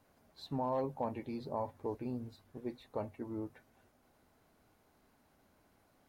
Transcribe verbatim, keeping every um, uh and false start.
Small quantities of proteins which contribute